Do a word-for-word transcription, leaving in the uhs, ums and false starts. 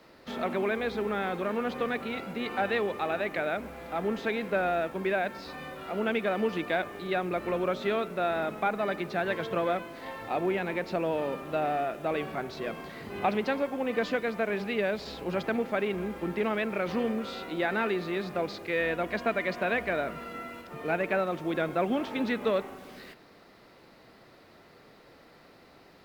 El que volem és, una, durant una estona aquí, dir adeu a la dècada amb un seguit de convidats, amb una mica de música i amb la col·laboració de part de la quitxalla que es troba avui en aquest Saló de, de la Infància. Els mitjans de comunicació aquests darrers dies us estem oferint contínuament resums i anàlisis dels que, del que ha estat aquesta dècada, la dècada dels vuitanta. Alguns fins i tot